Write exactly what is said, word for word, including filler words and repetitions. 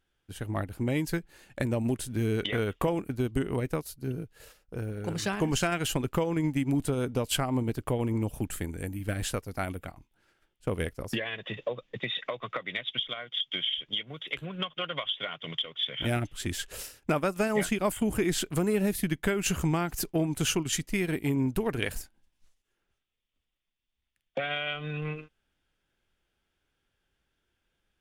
Dus zeg maar de gemeente. En dan moet de, ja. uh, kon, de hoe heet dat? De uh, commissaris. commissaris van de koning, die moeten dat samen met de koning nog goed vinden. En die wijst dat uiteindelijk aan. Zo werkt dat. Ja, en het is ook, het is ook een kabinetsbesluit. Dus je moet, ik moet nog door de wasstraat, om het zo te zeggen. Ja, precies. Nou, wat wij ons ja. hier afvroegen is, wanneer heeft u de keuze gemaakt om te solliciteren in Dordrecht? Um,